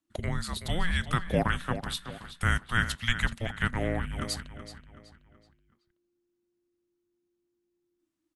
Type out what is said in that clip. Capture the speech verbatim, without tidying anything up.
como dices tú, y te corrige, pues, te, te explique por qué no y así.